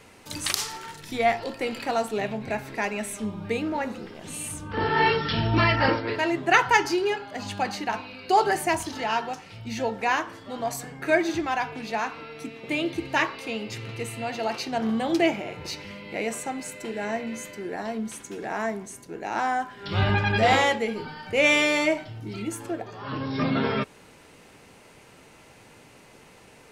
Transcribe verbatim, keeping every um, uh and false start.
que é o tempo que elas levam pra ficarem assim bem molinhas. Com ela hidratadinha, a gente pode tirar todo o excesso de água e jogar no nosso curd de maracujá, que tem que estar quente, porque senão a gelatina não derrete. E aí é só misturar, misturar, misturar, misturar, até derreter e misturar.